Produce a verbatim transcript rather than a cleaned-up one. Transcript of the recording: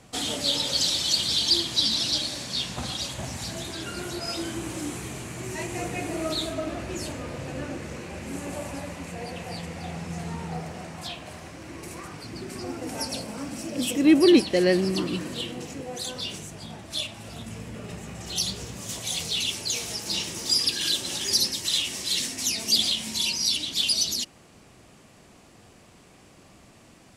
Scribolita la luna.